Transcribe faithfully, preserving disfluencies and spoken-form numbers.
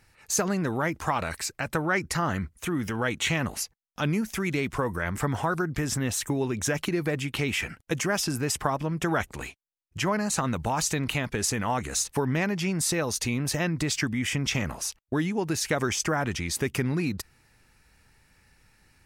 Selling the right products at the right time through the right channels. A new three-day program from Harvard Business School Executive Education addresses this problem directly. Join us on the Boston campus in August for Managing Sales Teams and Distribution Channels, where you will discover strategies that can lead